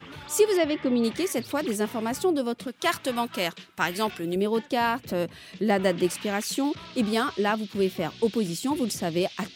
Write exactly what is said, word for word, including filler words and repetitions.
Si vous avez communiqué cette fois des informations de votre carte bancaire, par exemple le numéro de carte, la date d'expiration, eh bien là vous pouvez faire opposition, vous le savez, à